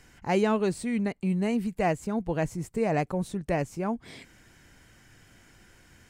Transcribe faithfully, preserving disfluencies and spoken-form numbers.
ayant reçu une, une invitation pour assister à la consultation